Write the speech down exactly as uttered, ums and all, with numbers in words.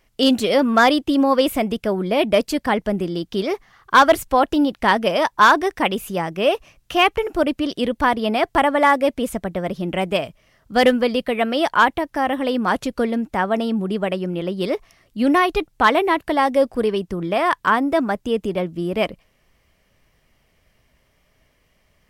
இன்று மரித்தீமோவை சந்திக்க உள்ள டச்சு கால்பந்து லீக்கில் அவர் ஸ்போர்ட்டிங்கிற்காக ஆக கடைசியாக கேப்டன் பொறுப்பில் இருப்பார் என பரவலாக பேசப்பட்டு வருகின்றது. வரும் வெள்ளிக்கிழமை ஆட்டக்காரர்களை மாற்றிக்கொள்ளும் தவணை முடிவடையும் நிலையில் யுனைடெட் பல நாட்களாக குறிவைத்துள்ள அந்த மத்திய திடல் வீரர்